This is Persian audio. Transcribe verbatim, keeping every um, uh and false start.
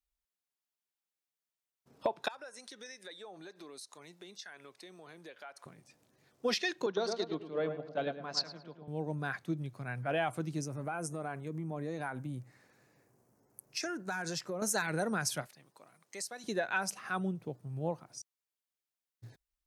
خب قبل از اینکه برید و یه املت درست کنید به این چند نکته مهم دقت کنید. مشکل کجاست که دکترای مختلف مصرف تخم مرغ رو محدود میکنن برای افرادی که اضافه وزن دارن یا بیماریهای قلبی؟ چرا ورزشکارا زرده رو مصرف نمیکنن؟ قسمتی که در اصل همون تخم مرغ هست.